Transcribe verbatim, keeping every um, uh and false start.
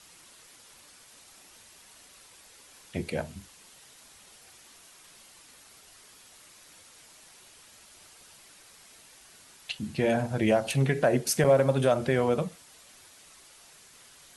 ठीक है। ठीक है, रिएक्शन के टाइप्स के बारे में तो जानते ही होगे तो।